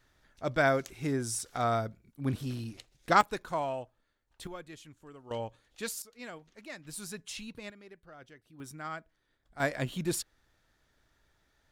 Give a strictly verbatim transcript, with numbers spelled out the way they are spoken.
about his uh, when he got the call to audition for the role. Just, you know, again, this was a cheap animated project. He was not, I, I he just,